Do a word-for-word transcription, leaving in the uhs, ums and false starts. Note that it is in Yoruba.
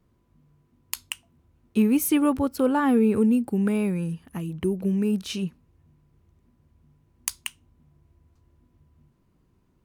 Ìrísí roboto láàrin onígun mẹ́rin àìdógun méjì.